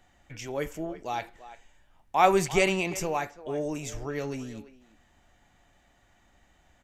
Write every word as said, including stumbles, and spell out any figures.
joyful. Like, I was getting into like all these really